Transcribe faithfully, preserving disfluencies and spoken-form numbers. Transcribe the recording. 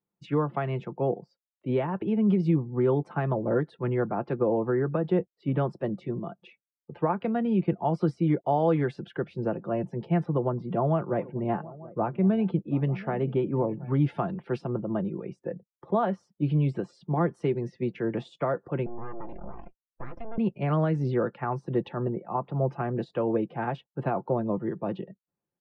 your financial goals. The app even gives you real-time alerts when you're about to go over your budget so you don't spend too much. With Rocket Money, you can also see all your subscriptions at a glance and cancel the ones you don't want right from the app. Rocket Money can even try to get you a refund for some of the money wasted. Plus, you can use the Smart Savings feature to start putting money away. Rocket Money analyzes your accounts to determine the optimal time to stow away cash without going over your budget.